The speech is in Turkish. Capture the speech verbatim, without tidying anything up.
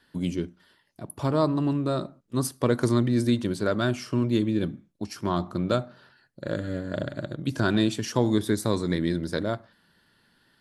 bu gücü. Ya para anlamında nasıl para kazanabiliriz deyince mesela ben şunu diyebilirim uçma hakkında. Ee, bir tane işte şov gösterisi hazırlayabiliriz mesela.